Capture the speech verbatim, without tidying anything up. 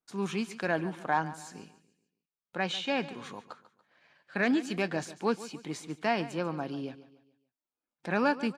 служить королю Франции. Прощай, дружок. Храни тебя Господь и Пресвятая Дева Мария. Крылатый